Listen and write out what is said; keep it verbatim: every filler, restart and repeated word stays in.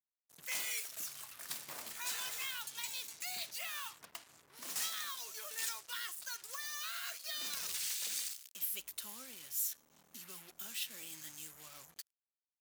Eat! Come on now, let me feed you! No, you little bastard, where are you? Victorious, you will usher in a new world.